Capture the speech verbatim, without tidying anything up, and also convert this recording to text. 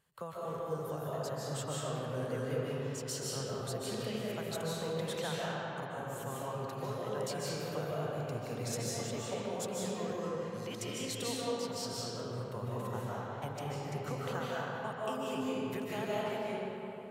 Godt rødrør, altså husholdningsmedlem, så sidder du også kigger ind fra det store bagdysklar og brug for et rød eller tisselrør i det gør det selvprojekt, hvor du skal have lidt i stå, så sidder du og boller fra Andel punktum d k klar, og endelig vil du gerne have